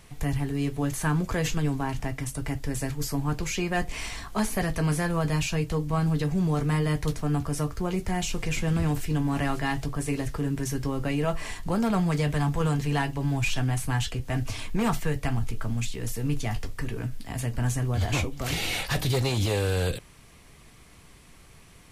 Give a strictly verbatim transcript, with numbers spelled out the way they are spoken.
terhelő év volt számukra, és nagyon várták ezt a kétezer-huszonhatos évet. Azt szeretem az előadásaitokban, hogy a humor mellett ott vannak az aktualitások, és olyan nagyon finoman reagáltok az élet különböző dolgaira. Gondolom, hogy ebben a bolond világban most sem lesz másképpen. Mi a fő tematika most, Győző? Mit jártok körül ezekben az előadásokban? Hát ugye négy...